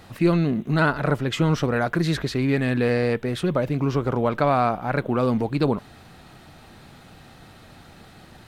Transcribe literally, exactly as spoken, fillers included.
Una reflexión sobre la crisis que se vive en el P S O E. Parece incluso que Rubalcaba ha reculado un poquito. Bueno,